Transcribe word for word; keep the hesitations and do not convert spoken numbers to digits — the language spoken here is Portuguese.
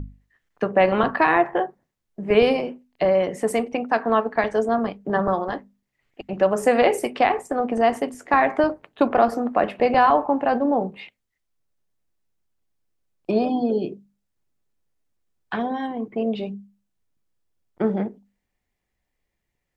Tu pega uma carta, vê, é, você sempre tem que estar com nove cartas na, ma- na mão, né? Então você vê se quer, se não quiser, você descarta que o próximo pode pegar ou comprar do monte. E. Ah, entendi. Uhum.